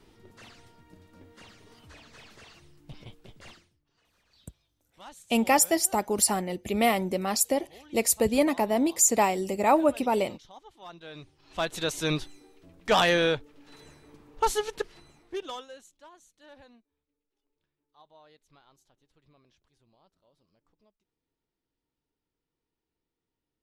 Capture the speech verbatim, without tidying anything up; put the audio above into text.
En cas d'estar cursant el primer any de màster, l'expedient acadèmic serà el de grau equivalent. Falls Sie das sind. Geil! Was ist wie lol ist das denn? Aber jetzt mal ernsthaft, jetzt hol ich mal mein Sprisomat raus und mal gucken, ob die